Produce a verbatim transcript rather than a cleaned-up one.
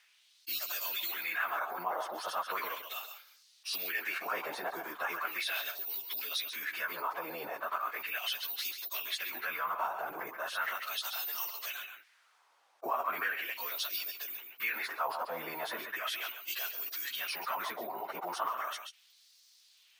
Iltapäivä oli juuri niin hämärä kuin marraskuussa saattoi odottaa. Sumuinen vihku heikensi näkyvyyttä hiukan lisää ja kulunut tuulilasin pyyhkiä villahteli niin, että takapenkille asettunut hippu kallisteli uteliaana päätään yrittäessään ratkaista äänen alkuperän. Kuala pani merkille koiransa ihmettelyn, virnisti taustapeiliin ja selitti asian, ikään kuin pyyhkien sulka olisi kuulunut hipun sanavaras.